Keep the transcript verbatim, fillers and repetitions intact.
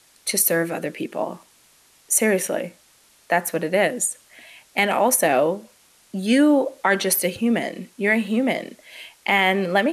to serve other people. Seriously, that's what it is. And also, you are just a human. You're a human. And let me